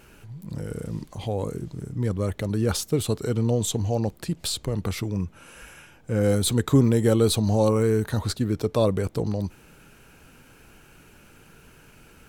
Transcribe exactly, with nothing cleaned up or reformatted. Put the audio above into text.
eh, ha medverkande gäster. Så att är det någon som har något tips på en person eh, som är kunnig eller som har eh, kanske skrivit ett arbete om någon